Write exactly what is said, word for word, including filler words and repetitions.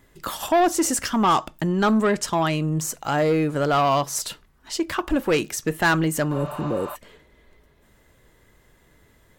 Because this has come up a number of times over the last, actually a couple of weeks with families I'm working with,